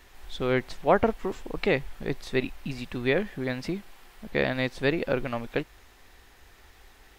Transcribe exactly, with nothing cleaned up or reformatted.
So it's waterproof. Okay, it's very easy to wear, you can see. Okay, and it's very ergonomical.